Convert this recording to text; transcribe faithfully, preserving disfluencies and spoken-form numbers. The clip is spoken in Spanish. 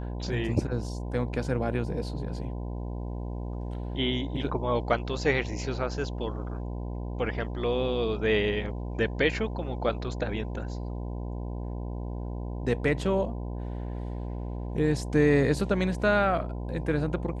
Sí. Entonces tengo que hacer varios de esos y así. ¿Y, y como cuántos ejercicios haces por, por ejemplo, de, de pecho? ¿Como cuántos te avientas? De pecho, este, eso también está interesante porque